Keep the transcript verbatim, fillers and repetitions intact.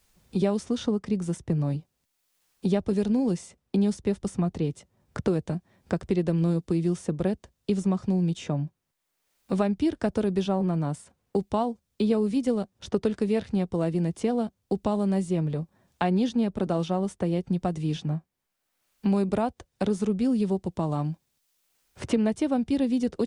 Я услышала крик за спиной. Я повернулась, и не успев посмотреть, кто это, как передо мною появился Брэд и взмахнул мечом. Вампир, который бежал на нас, упал, и я увидела, что только верхняя половина тела упала на землю, а нижняя продолжала стоять неподвижно. Мой брат разрубил его пополам. В темноте вампира видит очень